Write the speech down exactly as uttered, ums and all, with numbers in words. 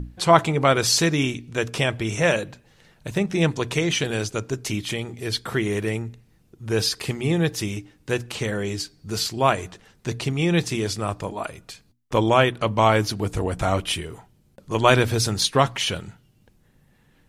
talking about a city that can't be hid, I think the implication is that the teaching is creating this community that carries this light. The community is not the light. The light abides with or without you. The light of his instruction.